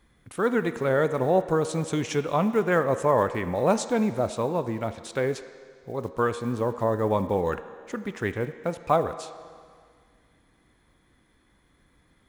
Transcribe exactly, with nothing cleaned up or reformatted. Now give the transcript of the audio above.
It further declared that all persons who should under their authority molest any vessel of the United States, or the persons or cargo on board, should be treated as pirates.